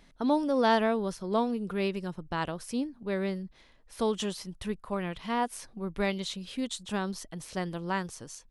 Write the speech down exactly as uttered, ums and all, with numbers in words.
Among the latter was a long engraving of a battle scene, wherein soldiers in three-cornered hats were brandishing huge drums and slender lances.